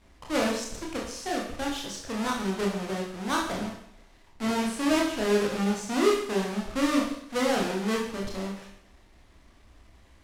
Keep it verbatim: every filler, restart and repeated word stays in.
Of course, tickets so precious could not be given away for nothing, and so a trade in this new form proved very lucrative.